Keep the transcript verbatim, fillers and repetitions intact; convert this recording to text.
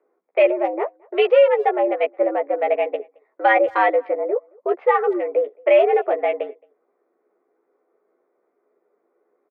తెలివైన విజయవంతమైన వ్యక్తుల మధ్య మెలగండి. వారి ఆలోచనలు, ఉత్సాహం నుండి ప్రేరణ పొందండి.